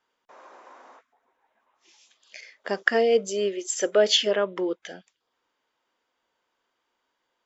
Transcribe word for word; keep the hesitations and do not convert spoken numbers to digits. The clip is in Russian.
какая девять собачья работа